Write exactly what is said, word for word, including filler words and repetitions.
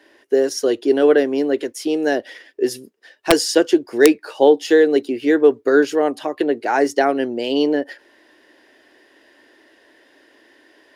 this, like, you know what I mean? Like a team that is has such a great culture, and like you hear about Bergeron talking to guys down in Maine.